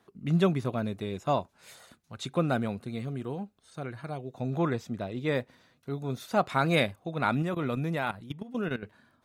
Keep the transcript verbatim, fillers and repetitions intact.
민정비서관에 대해서 뭐 직권남용 등의 혐의로 수사를 하라고 권고를 했습니다. 이게 결국은 수사 방해 혹은 압력을 넣느냐 이 부분을